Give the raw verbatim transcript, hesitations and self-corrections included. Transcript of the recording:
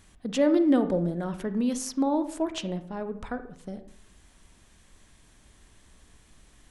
A German nobleman offered me a small fortune if I would part with it.